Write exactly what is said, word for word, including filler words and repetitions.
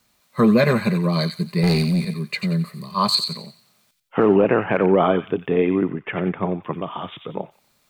Her letter had arrived the day we had returned from the hospital. Her letter had arrived the day we returned home from the hospital.